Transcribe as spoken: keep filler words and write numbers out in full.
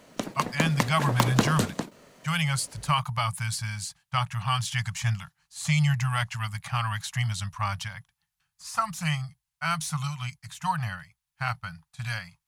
oh, and the government in Germany. Joining us to talk about this is Doctor Hans-Jakob Schindler, Senior Director of the Counter-Extremism Project. Something absolutely extraordinary happened today